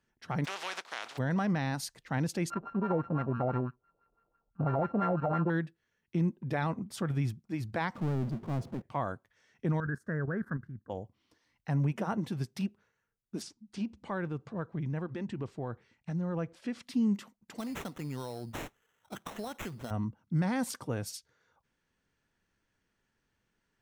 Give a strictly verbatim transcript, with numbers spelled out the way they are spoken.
trying to avoid the crowd, wearing my mask, trying to stay six feet away from everybody. My wife and I wandered in down sort of these these back roads of Prospect Park in order to stay away from people. And we got into this deep, this deep part of the park we'd never been to before. And there were like fifteen, twenty something year olds, a clutch of them, maskless.